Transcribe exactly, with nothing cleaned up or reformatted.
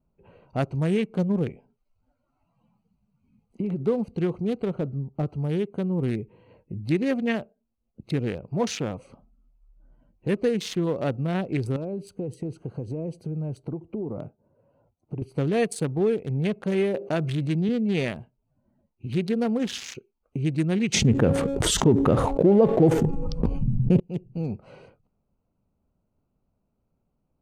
от моей конуры. Их дом в трех метрах от, от моей конуры. Деревня-мошав. Это еще одна израильская сельскохозяйственная структура. Представляет собой некое объединение единомыш... единоличников, в скобках, кулаков.